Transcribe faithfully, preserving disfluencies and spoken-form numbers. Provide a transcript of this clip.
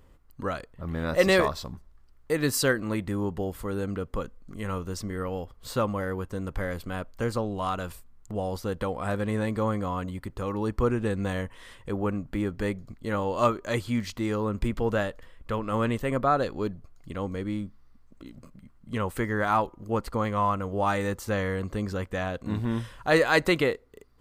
Right. I mean, that's it, awesome. It is certainly doable for them to put, you know, this mural somewhere within the Paris map. There's a lot of walls that don't have anything going on. You could totally put it in there. It wouldn't be a big, you know, a, a huge deal, and people that don't know anything about it would, you know, maybe, you know, figure out what's going on and why it's there and things like that. And mm-hmm. I, I think it